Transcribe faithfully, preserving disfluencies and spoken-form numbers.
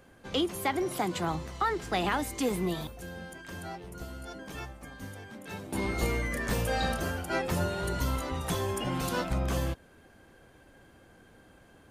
eight seven Central on Playhouse Disney.